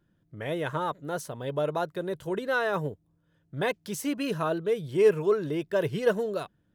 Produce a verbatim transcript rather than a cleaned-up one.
मैं यहाँ अपना समय बर्बाद करने थोड़ी न आया हूँ। मैं किसी भी हाल में ये रोल लेकर ही रहूँगा।